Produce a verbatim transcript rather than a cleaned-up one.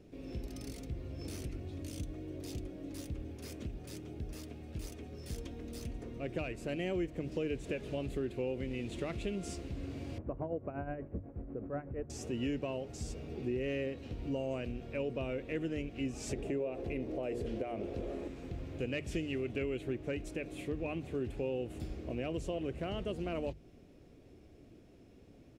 Okay, so now we've completed steps one through twelve in the instructions. The whole bag, the brackets, the U-bolts, the air line, elbow, everything is secure, in place and done. The next thing you would do is repeat steps one through twelve on the other side of the car. It doesn't matter what